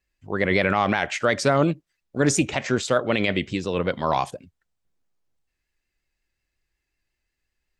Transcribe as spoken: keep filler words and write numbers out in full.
We're going to get an automatic strike zone. We're going to see catchers start winning M V Ps a little bit more often.